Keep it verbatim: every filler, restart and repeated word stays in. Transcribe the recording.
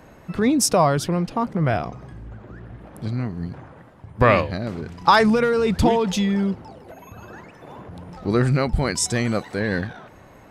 Green star is what I'm talking about. There's no green. Bro. I have it. I literally told you. Well, there's no point staying up there.